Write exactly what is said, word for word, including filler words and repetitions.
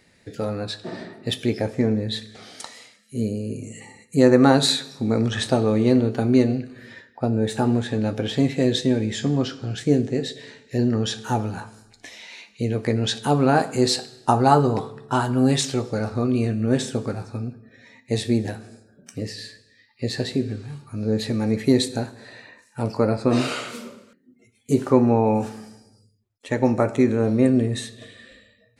todas las explicaciones. Y, y además, como hemos estado oyendo también, cuando estamos en la presencia del Señor y somos conscientes, Él nos habla. Y lo que nos habla es hablado a nuestro corazón, y en nuestro corazón es vida. Es, es así, ¿verdad? Cuando Él se manifiesta al corazón, y como se ha compartido también, es